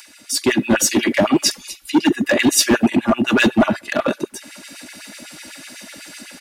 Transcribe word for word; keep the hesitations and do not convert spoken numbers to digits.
Sie gelten als elegant, viele Details werden in Handarbeit nachgearbeitet.